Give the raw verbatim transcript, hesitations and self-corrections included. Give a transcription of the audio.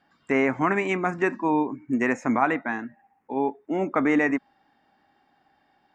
ते हुण भी इस मस्जिद को जेह्ड़े संभाली पैन ओह् ऊं कबीले दी